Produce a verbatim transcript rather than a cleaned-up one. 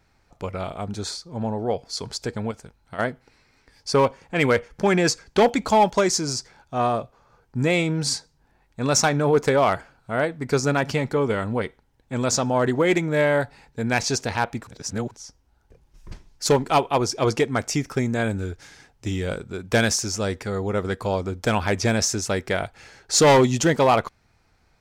but uh, I'm just, I'm on a roll, so I'm sticking with it. All right. So anyway, point is, don't be calling places uh, names unless I know what they are. All right. Because then I can't go there and wait. Unless I'm already waiting there, then that's just a happy coincidence. So I, I was I was getting my teeth cleaned then, and the the uh, the dentist is like, or whatever they call it, the dental hygienist is like, uh, so you drink a lot of.